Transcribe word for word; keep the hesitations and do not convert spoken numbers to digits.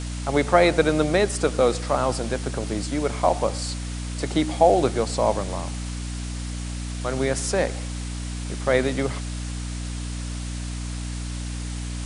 And we pray that in the midst of those trials and difficulties, you would help us to keep hold of your sovereign love. When we are sick, we pray that you